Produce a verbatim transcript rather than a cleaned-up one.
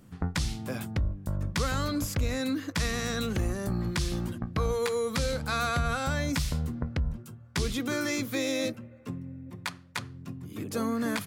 Yeah. Brown skin and lemon over eyes. Would you believe it? You don't have